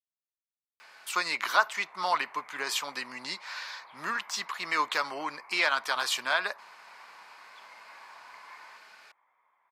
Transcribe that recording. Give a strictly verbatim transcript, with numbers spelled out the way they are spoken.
Soigner gratuitement les populations démunies, multiprimées au Cameroun et à l'international.